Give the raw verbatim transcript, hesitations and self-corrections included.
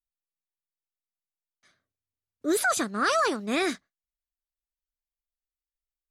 嘘じゃないわよね。